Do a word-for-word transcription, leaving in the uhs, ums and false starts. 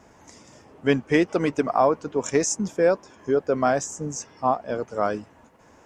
Wenn Peter mit dem Auto durch Hessen fährt, hört er meistens H R drei.